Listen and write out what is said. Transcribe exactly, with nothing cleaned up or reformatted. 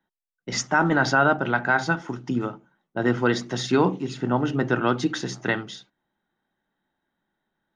Està amenaçada per la caça furtiva, la desforestació i els fenòmens meteorològics extrems.